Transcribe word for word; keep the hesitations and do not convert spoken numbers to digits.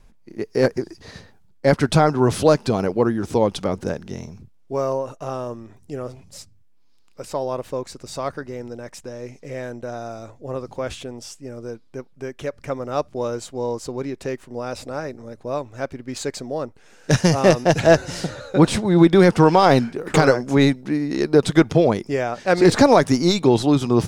after time to reflect on it, what are your thoughts about that game? Well, um, you know, I saw a lot of folks at the soccer game the next day, and uh, one of the questions, you know, that, that that kept coming up was, well, so what do you take from last night? And I'm like, well, I'm happy to be six and one, um, which we, we do have to remind. Kind of, we that's a good point. Yeah, I mean, it's kind of like the Eagles losing to the